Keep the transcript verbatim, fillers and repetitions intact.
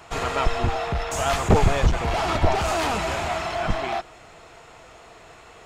I'm not moving. So I have a full edge.